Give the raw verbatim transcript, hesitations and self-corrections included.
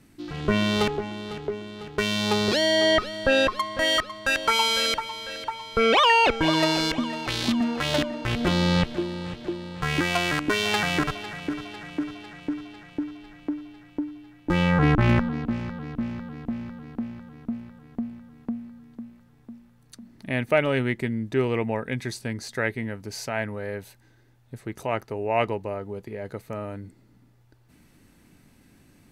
And finally, we can do a little more interesting striking of the sine wave if we clock the woggle bug with the Echophone.